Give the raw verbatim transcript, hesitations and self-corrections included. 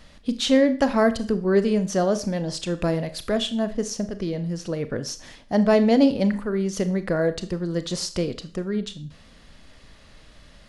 He cheered the heart of the worthy and zealous minister by an expression of his sympathy in his labors, and by many inquiries in regard to the religious state of the region.